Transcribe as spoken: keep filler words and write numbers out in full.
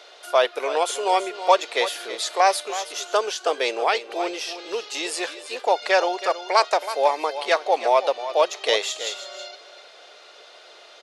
Vai pelo nosso nome, Podcast Filmes Clássicos. Estamos também no iTunes, no Deezer e em qualquer outra plataforma que acomoda podcasts.